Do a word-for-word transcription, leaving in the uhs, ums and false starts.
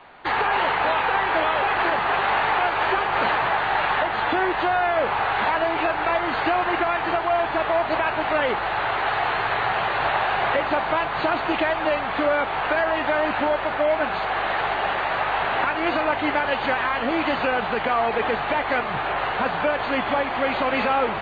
It's two two, and England may still be going to the World Cup automatically. It's a fantastic ending to a very, very poor performance. And he is a lucky manager, and he deserves the goal because Beckham has virtually played Greece on his own.